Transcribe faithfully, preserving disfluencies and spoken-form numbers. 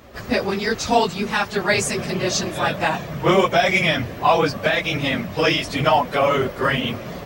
When you're told you have to race in conditions like that? We were begging him. I was begging him, please do not go green.